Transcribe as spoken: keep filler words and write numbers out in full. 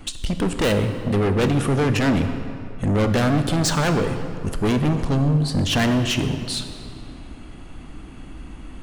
Peep of day, they were ready for their journey, and rode down the king's highway with waving plumes and shining shields.